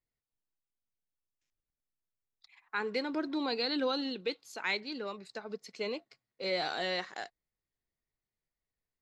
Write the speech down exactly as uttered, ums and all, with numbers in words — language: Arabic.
عندنا برضو مجال اللي هو البيتس عادي، اللي هو بيفتحوا بيتس كلينيك. آه، آه،